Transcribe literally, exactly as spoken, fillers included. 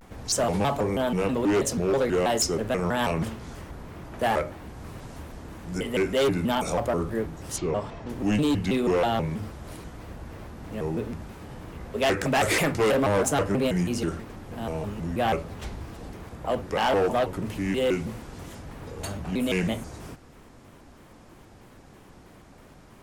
So I'm not around, but we had some older guys that have been around that they, they, they did not help our group. So we need to, um, you know, we, we got to come back and put them up. It's not going to be any easier. Um, we got out battle, out competed, you name it.